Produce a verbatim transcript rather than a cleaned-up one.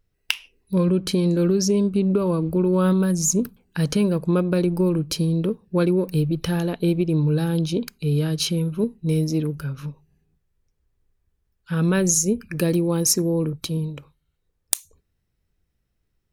Olutindo luzimbiddwa waggulu w'amazzi ate nga ku mabbali g'olutindo waliwo ebitaala ebiri mu langi eya kyenvu n'enzirugavu. Amazzi gali wansi w'olutindo.